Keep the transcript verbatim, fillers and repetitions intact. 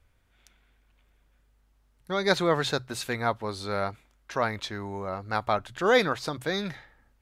Well, I guess whoever set this thing up was uh, trying to uh, map out the terrain or something.